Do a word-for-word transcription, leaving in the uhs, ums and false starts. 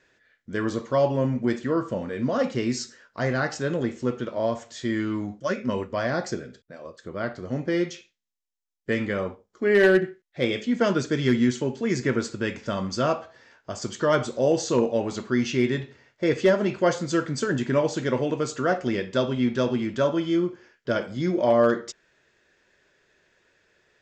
There was a problem with your phone. In my case, I had accidentally flipped it off to flight mode by accident. Now let's go back to the home page. Bingo, cleared. Hey, if you found this video useful, please give us the big thumbs up. Uh, subscribe's also always appreciated. Hey, if you have any questions or concerns, you can also get a hold of us directly at w w w dot u r